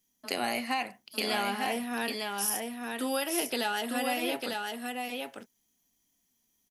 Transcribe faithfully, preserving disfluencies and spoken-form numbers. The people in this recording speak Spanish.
te va a dejar. ¿Quién la vas a dejar? ¿Quién la vas a dejar? Tú eres el que la va a dejar a ella, que la va a dejar a ella por